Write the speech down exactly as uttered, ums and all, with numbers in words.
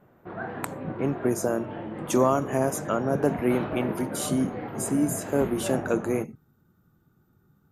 In prison, Joan has another dream in which she sees her vision again.